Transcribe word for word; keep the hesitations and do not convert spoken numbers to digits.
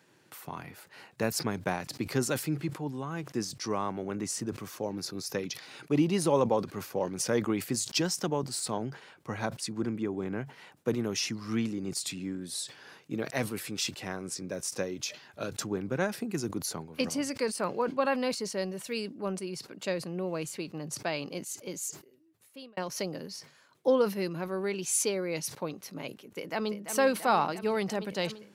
Five. That's my bet, because I think people like this drama when they see the performance on stage. But it is all about the performance. I agree. If it's just about the song, perhaps it wouldn't be a winner. But, you know, she really needs to use, you know, everything she can in that stage uh, to win. But I think it's a good song overall. It is a good song. What what I've noticed in the three ones that you've chosen, Norway, Sweden and Spain, it's it's female singers, all of whom have a really serious point to make. I mean, I mean so far, I mean, your I mean, interpretation... I mean,